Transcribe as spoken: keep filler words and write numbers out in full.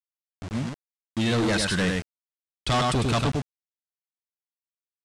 We did it yesterday. Talked to a couple